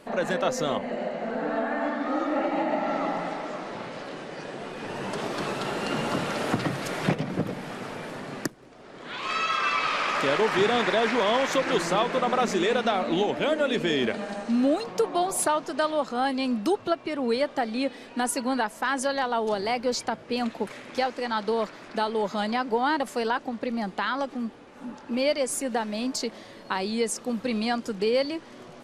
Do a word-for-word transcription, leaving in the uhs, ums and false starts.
Apresentação. Quero ouvir a André João sobre o salto da brasileira da Lohane Oliveira. Muito bom salto da Lohane, em dupla pirueta ali na segunda fase. Olha lá, o Oleg Ostapenko, que é o treinador da Lohane agora, foi lá cumprimentá-la com merecidamente aí esse cumprimento dele.